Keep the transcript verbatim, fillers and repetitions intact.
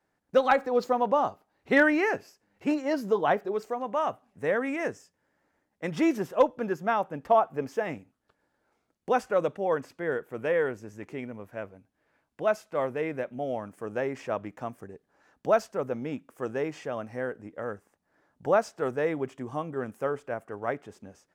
The life that was from above. Here he is. He is the life that was from above. There he is. And Jesus opened his mouth and taught them, saying, Blessed are the poor in spirit, for theirs is the kingdom of heaven. Blessed are they that mourn, for they shall be comforted. Blessed are the meek, for they shall inherit the earth. Blessed are they which do hunger and thirst after righteousness,